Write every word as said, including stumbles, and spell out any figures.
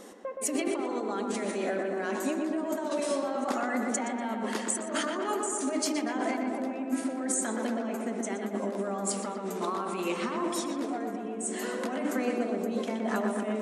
So if you follow along here at the Urban Rack, you know that we love our denim. So how about switching it up and going for something like the denim overalls from Mavi? How cute are these? What a great little weekend outfit.